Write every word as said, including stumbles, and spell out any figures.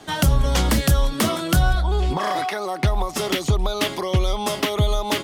Que en la cama se resuelven los problemas, pero el amor